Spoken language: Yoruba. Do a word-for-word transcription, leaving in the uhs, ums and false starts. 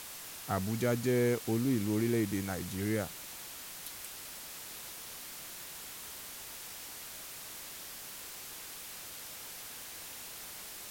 Abuja jẹ́ olú ìlú orílẹ̀-èdè Nàìjíríà.